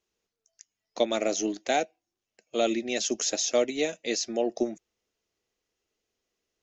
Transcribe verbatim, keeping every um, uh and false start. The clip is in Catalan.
Com a resultat, la línia successòria és molt confusa.